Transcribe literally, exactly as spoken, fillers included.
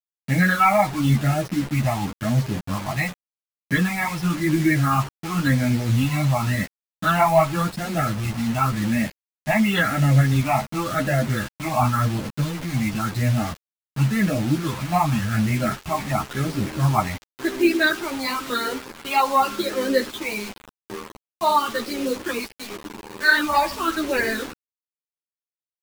နိုင်ငံတကာကကိုကြီးတားဆီးပေးတာကိုတောင်းဆိုသွားပါတယ်။ဘယ်နိုင်ငံမှာဆိုပြည်သူတွေဟာသူတို့နိုင်ငံကိုငြင်းငြင်းစွာနဲ့အာဏာဝါပြောချမ်းသာနေကြတယ်နဲ့တိုင်းပြည်ရဲ့အာဏာပိုင်တွေကသူတို့အတ္တအတွက်သူတို့အာဏာကိုအသုံးပြုနေကြခြင်းဟာမသိတော့ဘူးလို့အမှန်မှန်ဟန်လေးကထောက်ပြပြောဆိုသွားပါတယ်။ The people from Myanmar, they are walking on the street for the democracy. I'm also the world.